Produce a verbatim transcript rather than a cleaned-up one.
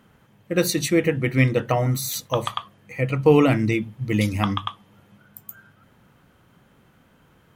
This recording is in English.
It is situated between the towns of Hartlepool and Billingham.